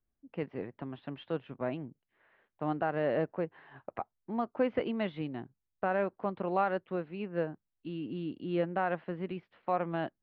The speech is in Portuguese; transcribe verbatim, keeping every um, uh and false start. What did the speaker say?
Quer dizer, então, mas estamos todos bem. Estão a andar a, a coi- Opá, uma coisa, imagina, estar a controlar a tua vida e, e, e andar a fazer isso de forma